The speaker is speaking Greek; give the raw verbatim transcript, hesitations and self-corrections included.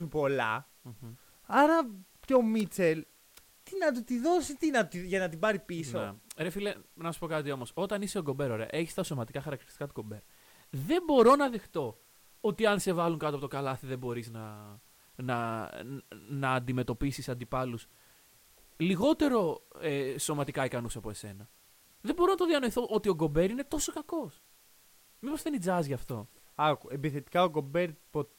πολλά. Mm-hmm. Άρα και ο Μίτσελ, τι να του τη δώσει τι να, για να την πάρει πίσω. Ναι. Ρε φίλε, να σου πω κάτι όμως. Όταν είσαι ο Γκομπέρ, ωραία, έχεις τα σωματικά χαρακτηριστικά του Γκομπέρ. Δεν μπορώ να δεχτώ ότι αν σε βάλουν κάτω από το καλάθι δεν μπορείς να, να, να αντιμετωπίσεις αντιπάλους λιγότερο ε, σωματικά ικανούς από εσένα. Δεν μπορώ να το διανοηθώ ότι ο Γκομπέρ είναι τόσο κακός. Μήπως δεν είναι jazz γι' αυτό. Άκου, επιθετικά ο Γκομπέρ